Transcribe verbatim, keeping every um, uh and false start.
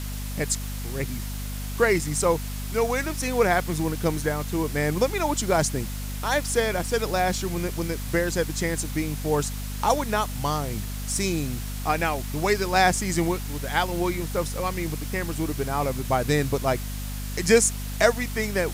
That's crazy. Crazy. So, you know, we'll end up seeing what happens when it comes down to it, man. Let me know what you guys think. I've said, I said it last year when the, when the Bears had the chance of being forced. I would not mind seeing, uh, now, the way that last season with, with the Alan Williams stuff, so, I mean, but the cameras would have been out of it by then, but, like, it just everything that